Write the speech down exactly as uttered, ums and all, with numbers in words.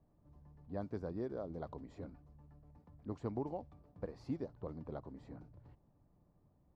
y antes de ayer al de la Comisión. Luxemburgo preside actualmente la Comisión.